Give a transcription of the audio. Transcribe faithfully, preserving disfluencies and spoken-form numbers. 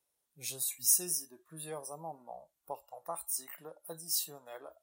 Je suis saisi de plusieurs amendements portant articles additionnels